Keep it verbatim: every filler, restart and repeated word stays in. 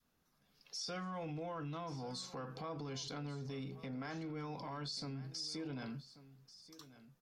Several more novels were published under the Emanuel Arson pseudonym.